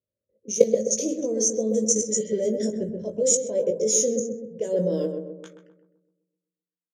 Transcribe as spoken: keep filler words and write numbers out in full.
Jeanette's key correspondences to Helene have been published by Editions Gallimard.